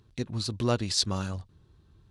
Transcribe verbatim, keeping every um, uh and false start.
It was a bloody smile.